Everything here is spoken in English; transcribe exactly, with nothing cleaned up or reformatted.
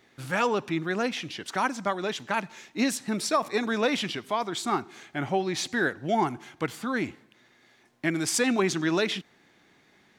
developing relationships. God is about relationship. God is himself in relationship, Father, Son, and Holy Spirit, one, but three. And in the same way, he's in relationship